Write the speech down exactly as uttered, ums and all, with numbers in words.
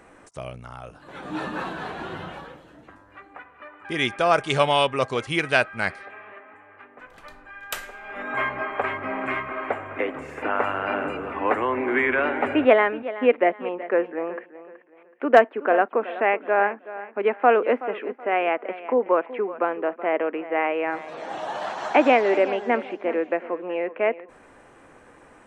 asztalnál. Piri Tarkihama ablakot hirdetnek. Egy szál harangvirág. Figyelem, hirdetményt közlünk. Tudatjuk a lakossággal, hogy a falu összes utcáját egy kóbor tyúkbanda terrorizálja. Egyelőre még nem sikerült befogni őket,